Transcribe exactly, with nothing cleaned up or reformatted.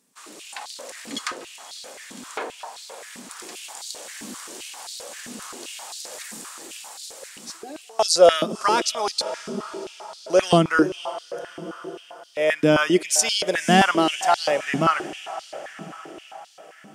Was uh, approximately a little under, and uh, you can see even in that amount of time the amount of